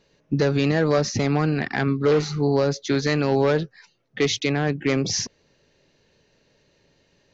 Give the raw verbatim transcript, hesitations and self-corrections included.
The winner was Simon Ambrose, who was chosen over Christina Grimes.